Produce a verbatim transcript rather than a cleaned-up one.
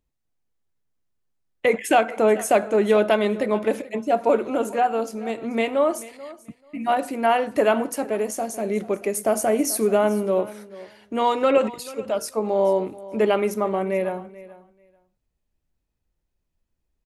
Exacto, exacto. Yo también tengo preferencia por unos grados me- menos. Si no, al final te da mucha pereza salir porque estás ahí sudando. No, no lo disfrutas como de la misma manera.